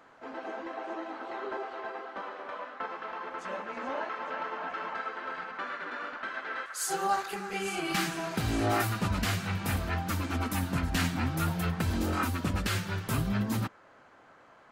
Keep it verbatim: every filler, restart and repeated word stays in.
So I can be